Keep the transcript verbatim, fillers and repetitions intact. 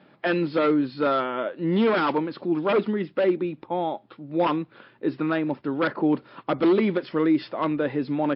Enzo's uh, new album. It's called Rosemary's Baby Part one is the name of the record. I believe it's released under his moniker